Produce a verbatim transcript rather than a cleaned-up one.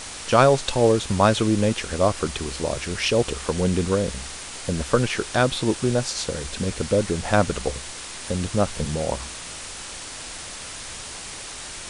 Giles Toller's miserly nature had offered to his lodger shelter from wind and rain, and the furniture absolutely necessary to make a bedroom habitable, and nothing more.